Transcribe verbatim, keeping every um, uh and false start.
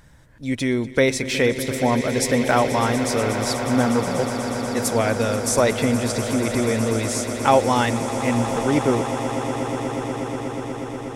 You do basic shapes to form a distinct outline, so it's memorable. It's why the slight changes to Huey, Dewey, and Louie's outline in the reboot